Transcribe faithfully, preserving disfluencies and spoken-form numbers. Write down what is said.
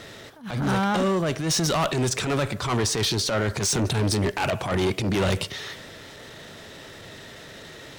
I can be like, oh, like this is, aw-. and it's kind of like a conversation starter because sometimes when you're at a party, it can be like,